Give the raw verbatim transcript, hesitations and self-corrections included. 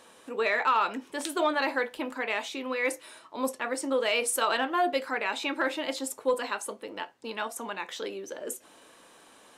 would wear. Um, this is the one that I heard Kim Kardashian wears almost every single day. So, and I'm not a big Kardashian person. It's just cool to have something that, you know, someone actually uses.